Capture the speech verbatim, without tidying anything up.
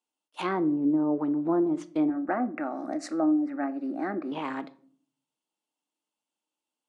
Can you know when one has been a ragdoll as long as Raggedy Andy had?